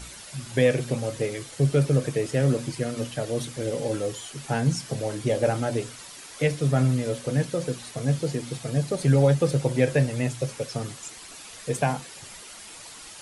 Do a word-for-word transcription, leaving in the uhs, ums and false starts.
ver como de justo esto lo que te decía, o lo que hicieron los chavos eh, o los fans, como el diagrama de estos van unidos con estos, estos con estos y estos con estos, y luego estos se convierten en estas personas. Está